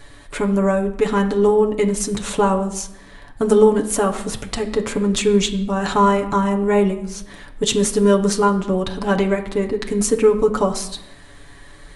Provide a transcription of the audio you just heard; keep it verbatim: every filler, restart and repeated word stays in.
From the road, behind a lawn innocent of flowers, and the lawn itself was protected from intrusion by high iron railings which Mister Milbur's landlord had had erected at considerable cost.